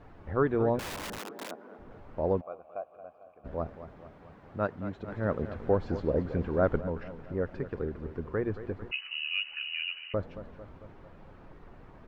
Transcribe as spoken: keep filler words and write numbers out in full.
hurried along, followed by the fat domestic in black. Not used apparently to force his legs into rapid motion, he articulated with the greatest difficulty question.